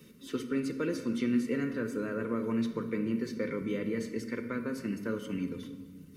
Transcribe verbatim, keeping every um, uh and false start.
Sus principales funciones eran trasladar vagones por pendientes ferroviarias escarpadas en Estados Unidos.